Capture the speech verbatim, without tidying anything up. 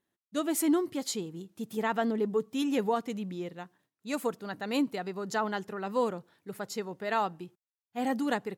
dove se non piacevi ti tiravano le bottiglie vuote di birra. Io fortunatamente avevo già un altro lavoro, lo facevo per hobby. Era dura per